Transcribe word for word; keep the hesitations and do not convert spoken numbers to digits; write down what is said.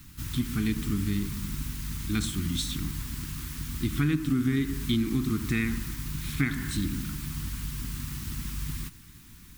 qu'il fallait trouver la solution. Il fallait trouver une autre terre fertile.